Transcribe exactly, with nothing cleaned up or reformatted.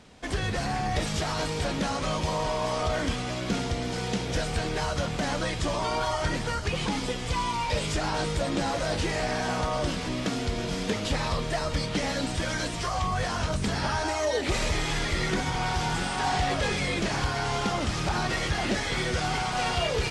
Today's just another war, just another family torn. But we had today. It's just another kill. The countdown begins to destroy us now. I need a hero to save me now. I need a hero.